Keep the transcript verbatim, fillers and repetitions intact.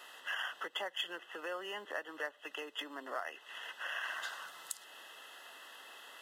protection of civilians, and investigate human rights.